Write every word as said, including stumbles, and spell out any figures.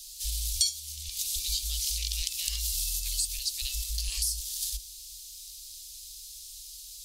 Itu di Cibatu teh banyak, ada sepeda-sepeda bekas.